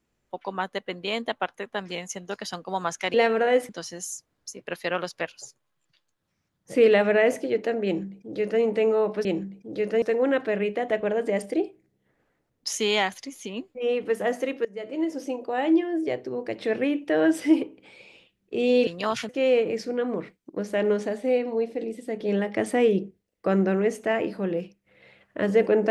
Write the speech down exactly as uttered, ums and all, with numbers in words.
poco más dependiente, aparte también siento que son como más cariñosos. La verdad es... Entonces, sí, prefiero los perros. Sí, la verdad es que yo también. Yo también tengo, pues bien, yo también tengo una perrita, ¿te acuerdas de Astrid? Sí, Astrid, sí. Sí, pues Astrid pues ya tiene sus cinco años, ya tuvo cachorritos y Cariñosa. es que es un amor, o sea, nos hace muy felices aquí en la casa y cuando no está, híjole, haz de cuenta